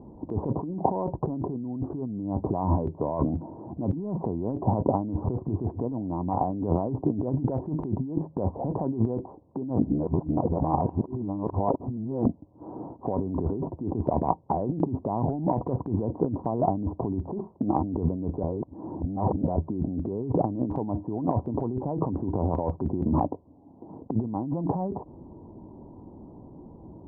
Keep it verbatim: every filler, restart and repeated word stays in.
Der Supreme Court könnte nun für mehr Klarheit sorgen. Nabihah Sayed hat eine schriftliche Stellungnahme eingereicht, in der sie dafür plädiert, das Hackergesetz beenden. Vor dem Gericht geht es aber eigentlich darum, ob das Gesetz im Fall eines Polizisten angewendet sei, nachdem er gegen Geld eine Information aus dem Polizeicomputer herausgegeben hat. Die Gemeinsamkeit: